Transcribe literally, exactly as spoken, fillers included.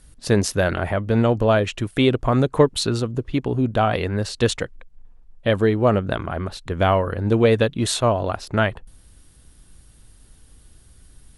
Since then I have been obliged to feed upon the corpses of the people who die in this district. Every one of them I must devour in the way that you saw last night."